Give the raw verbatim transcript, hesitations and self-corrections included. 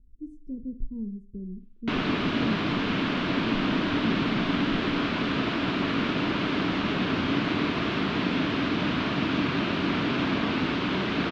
This double power has been